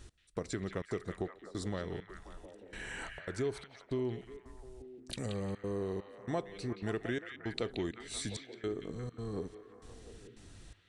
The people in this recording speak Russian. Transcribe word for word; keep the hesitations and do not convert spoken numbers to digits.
спортивно-концертный комплекс Измайлово. А дело в том, что э, формат мероприятия был такой. Сидели, э,